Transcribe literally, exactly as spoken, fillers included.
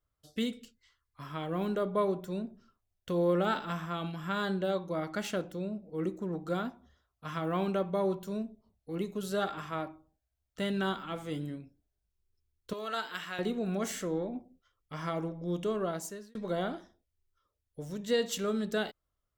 speak aha round about toora aha muhanda gwa kashatu orikuruga aha round about orikuza aha Tena Avenue. Toora ahari bumosho aha ruguuto rwa sezibwa ovuge kilomita